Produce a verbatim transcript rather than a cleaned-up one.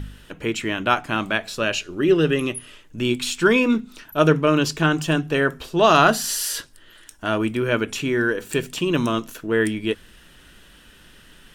Patreon.com backslash reliving the extreme. Other bonus content there. Plus, uh, we do have a tier at fifteen a month where you get